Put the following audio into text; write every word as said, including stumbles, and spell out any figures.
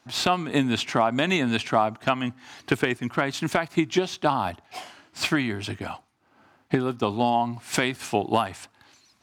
some in this tribe, many in this tribe coming to faith in Christ. In fact, he just died three years ago. He lived a long, faithful life.